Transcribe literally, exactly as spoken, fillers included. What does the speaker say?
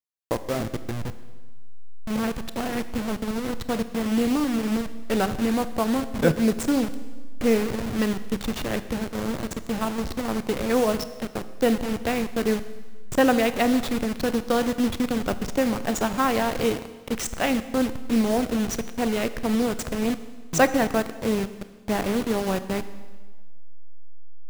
for børn begyndte. Nej, det tror jeg ikke, det har været. Jeg tror, det bliver nemmere med mig, eller nemmere for mig ja. med tiden. Øh, men det synes jeg ikke, det har været. Altså, det har været svært, og det er jo også, altså, den dag i dag, så er det jo, selvom jeg ikke er min sygdom, så er det stadig lidt min sygdom, der bestemmer. Altså, har jeg et ekstremt ondt i morgen, så kan jeg ikke komme ud og træne. Så kan jeg godt øh, være ærgerlig over, at jeg ikke